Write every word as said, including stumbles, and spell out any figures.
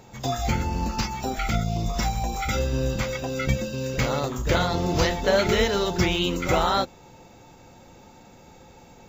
Gong, gong went the little green frog.